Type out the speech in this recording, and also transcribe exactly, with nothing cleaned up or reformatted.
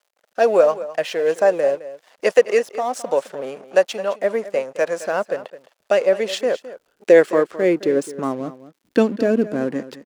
I will, as sure as I live, if it is possible for me, let you know everything that has happened, by every ship. Therefore pray, dearest Mala, don't doubt about it.